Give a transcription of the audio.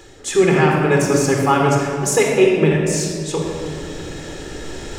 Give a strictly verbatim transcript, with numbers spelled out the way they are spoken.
two and a half minutes, let's say five minutes, let's say eight minutes. So